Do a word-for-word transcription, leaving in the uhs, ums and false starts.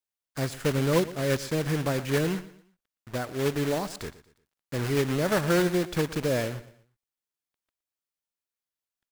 As for the note I had sent him by Jim, that worthy lost it, and he had never heard of it till today.